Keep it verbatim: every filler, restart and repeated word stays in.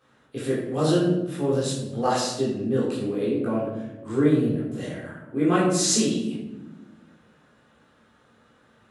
If it wasn't for this blasted Milky Way gone green up there, we might see.